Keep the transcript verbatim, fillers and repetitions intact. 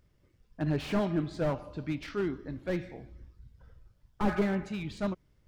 and has shown himself to be true and faithful. I guarantee you some of